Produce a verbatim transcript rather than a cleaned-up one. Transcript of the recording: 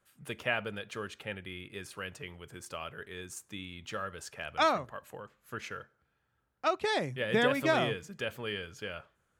the cabin that George Kennedy is renting with his daughter is the Jarvis cabin oh. from part four, for sure. Okay, yeah, it there definitely we go. is. It definitely is, yeah.